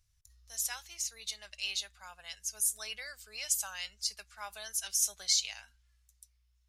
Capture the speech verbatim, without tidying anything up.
The southeast region of Asia Providence was later reassigned to the province of Cilicia.